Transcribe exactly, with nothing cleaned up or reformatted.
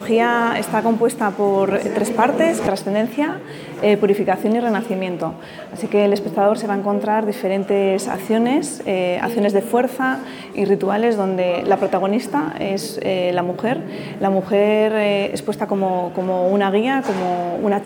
La teología está compuesta por tres partes: trascendencia, eh, purificación y renacimiento. Así que el espectador se va a encontrar diferentes acciones, eh, acciones de fuerza y rituales donde la protagonista es eh, la mujer. La mujer eh, es puesta como, como una guía, como una